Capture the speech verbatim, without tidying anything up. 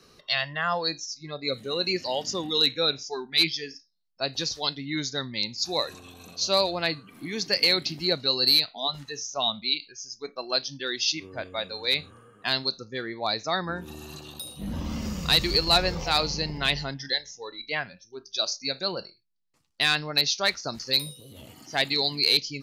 And now it's, you know, the ability is also really good for mages that just want to use their main sword. So when I use the A O T D ability on this zombie, this is with the legendary sheep cut by the way, and with the very wise armor, I do eleven thousand nine hundred forty damage with just the ability. And when I strike something, so I do only eighteen